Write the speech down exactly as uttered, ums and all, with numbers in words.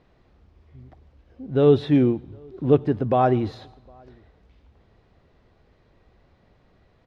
Those who looked at the bodies